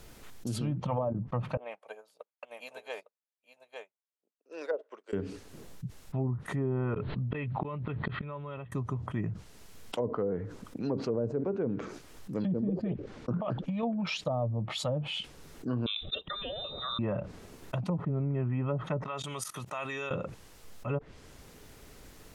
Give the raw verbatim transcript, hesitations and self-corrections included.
Subi de trabalho para ficar na empresa. E neguei. E neguei. Negaste porquê? Porque dei conta que afinal não era aquilo que eu queria. Ok. Uma pessoa vai sempre a tempo. Vamos sim, sempre sim, sim. Pá, eu gostava, percebes? Uhum. Yeah. Até o fim da minha vida ficar atrás de uma secretária. Olha.